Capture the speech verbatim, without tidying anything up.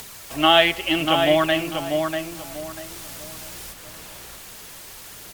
Night into morning, to morning, to morning.